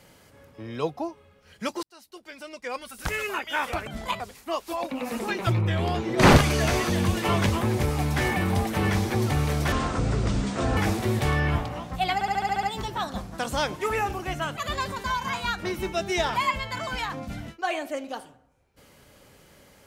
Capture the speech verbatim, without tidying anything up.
¿Loco? ¿Loco estás tú pensando que vamos a hacer una familia? ¡No, no! ¡Suéltame, te odio! El laberinto del fauno. Tarzán. ¡Lluvia de hamburguesas! ¡Catedral Santa Raya! ¡Mi simpatía! ¡Legalmente rubia! Váyanse de mi casa.